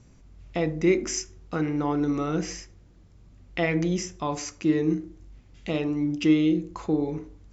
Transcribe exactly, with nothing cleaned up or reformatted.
Addicts Anonymous Allies of Skin and J Co